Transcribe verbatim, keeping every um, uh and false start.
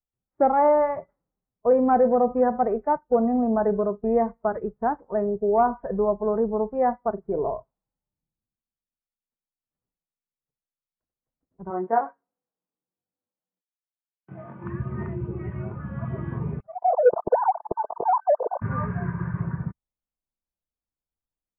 serai lima ribu rupiah per ikat, kuning lima ribu rupiah per ikat, lengkuas dua puluh ribu rupiah per kilo. Kita lancar.